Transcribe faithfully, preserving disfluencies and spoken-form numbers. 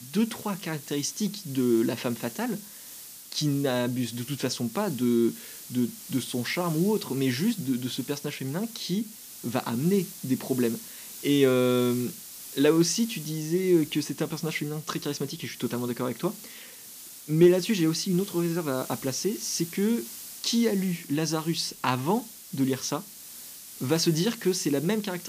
deux trois caractéristiques de la femme fatale qui n'abuse de toute façon pas de, de, de son charme ou autre, mais juste de, de ce personnage féminin qui va amener des problèmes. Et euh, là aussi, tu disais que c'était un personnage féminin très charismatique, et je suis totalement d'accord avec toi. Mais là-dessus, j'ai aussi une autre réserve à, à placer, c'est que qui a lu Lazarus avant de lire ça va se dire que c'est la même caractéristique